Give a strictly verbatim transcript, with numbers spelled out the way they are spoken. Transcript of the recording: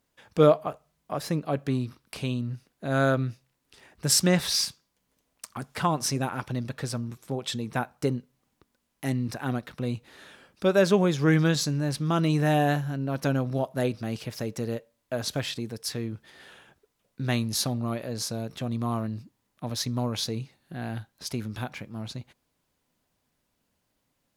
But I, I think I'd be keen. Um, the Smiths, I can't see that happening because unfortunately that didn't end amicably. But there's always rumours and there's money there, and I don't know what they'd make if they did it, especially the two main songwriters, uh, Johnny Marr and obviously Morrissey, uh, Stephen Patrick Morrissey.